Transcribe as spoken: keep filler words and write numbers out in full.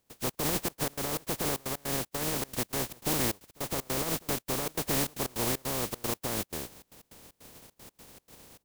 Los comicios generales se celebrarán en España el veintitrés de julio, tras el adelanto electoral decidido por el gobierno de Pedro Sánchez.